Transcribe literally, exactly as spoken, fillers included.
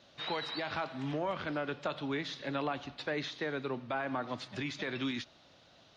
Kort, jij gaat morgen naar de tattooist en dan laat je twee sterren erop bij maken, want drie sterren doe je